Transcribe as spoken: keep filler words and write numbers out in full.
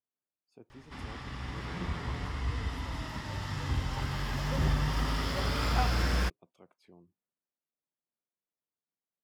Seit dieser Zeit Attraktion.